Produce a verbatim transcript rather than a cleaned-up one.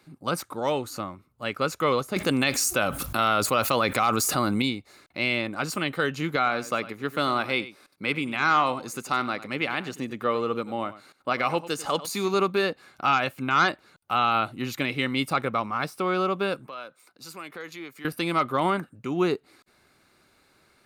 let's grow some. Like, let's grow. Let's take the next step. Uh, is what I felt like God was telling me. And I just want to encourage you guys, like, if you're feeling like, hey, maybe now is the time, like, maybe I just need to grow a little bit more. Like, I hope this helps you a little bit. Uh, if not, uh, you're just going to hear me talking about my story a little bit. But I just want to encourage you, if you're thinking about growing, do it.